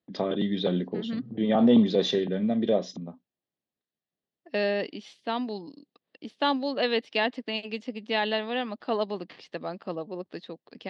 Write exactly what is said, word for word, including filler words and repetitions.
Tarihi güzellik Hı hı. olsun. Dünyanın en güzel şehirlerinden biri aslında. Eee, İstanbul İstanbul evet, gerçekten ilgi çekici yerler var ama kalabalık, işte, ben kalabalıkta çok